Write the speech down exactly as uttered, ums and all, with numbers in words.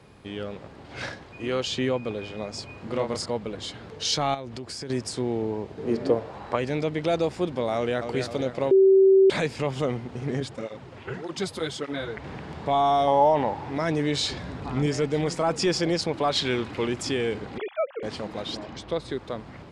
I ono, još i obeležje nas, grobarska obeležje. Šal, duksericu i to. Pa idem da bi gledao fudbal, ali ako ispadne problem, taj problem i ništa. Učestvuješ u nered? Pa ono, manje više. Ni za demonstracije se nismo plašili od policije, nećemo plašiti. Što si u tom?